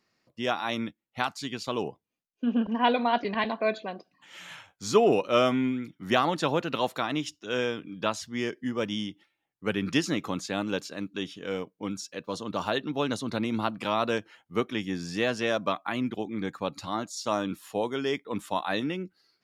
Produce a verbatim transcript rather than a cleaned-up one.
dir ein herzliches Hallo. Hallo Martin, hi nach Deutschland. So, ähm, wir haben uns ja heute darauf geeinigt, äh, dass wir über die über den Disney-Konzern letztendlich äh, uns etwas unterhalten wollen. Das Unternehmen hat gerade wirklich sehr, sehr beeindruckende Quartalszahlen vorgelegt und vor allen Dingen